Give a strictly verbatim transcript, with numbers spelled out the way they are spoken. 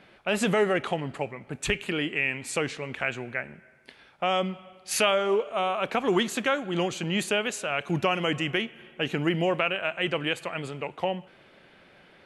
And this is a very, very common problem, particularly in social and casual gaming. Um, so uh, a couple of weeks ago, we launched a new service uh, called DynamoDB. You can read more about it at A W S dot amazon dot com.